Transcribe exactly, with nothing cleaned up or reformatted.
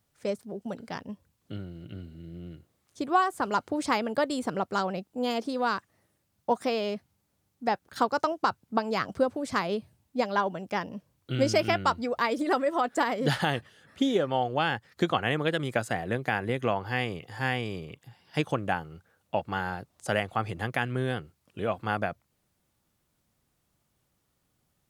Facebook เหมือนกันคิดว่าสำหรับผู้ใช้มันก็ดีสำหรับเราในแง่ที่ว่าโอเคแบบเขาก็ต้องปรับบางอย่างเพื่อผู้ใช้อย่างเราเหมือนกันไม่ใช่แค่ปรับ ยู ไอ ที่เราไม่พอใจได้พี่มองว่าคือก่อนหน้านี้มันก็จะมีกระแสเรื่องการเรียกร้องให้ให้ให้คนดังออกมาแสดงความเห็นทางการเมืองหรือออกมาแบบ